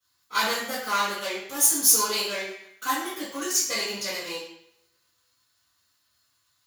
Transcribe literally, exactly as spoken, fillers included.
அடர்ந்த காடுகள், பசும் சோலைகள் கண்ணுக்கு குளிர்ச்சி தருகின்றனவே.